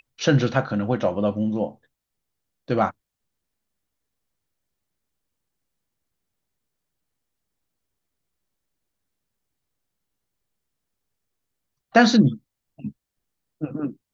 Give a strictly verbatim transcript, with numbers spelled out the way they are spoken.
甚至他可能会找不到工作，对吧？但是你，嗯嗯